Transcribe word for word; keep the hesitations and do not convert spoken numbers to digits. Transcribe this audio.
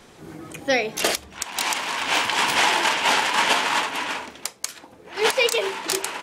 Three. You're shaking.